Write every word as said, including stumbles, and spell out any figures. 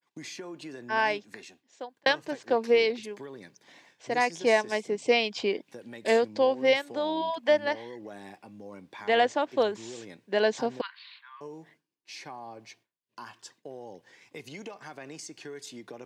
Ai, são tantas que eu vejo. Será que é a mais recente? Eu tô vendo The, La The Last of Us. The Last of Us.